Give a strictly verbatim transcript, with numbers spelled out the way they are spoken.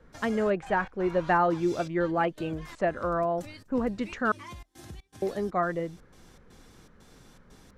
I know exactly the value of your liking, said Earl, who had determined and guarded.